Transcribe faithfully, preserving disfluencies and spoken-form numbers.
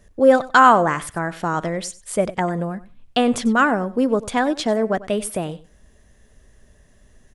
"We'll all ask our fathers," said Eleanor, "and tomorrow we will tell each other what they say."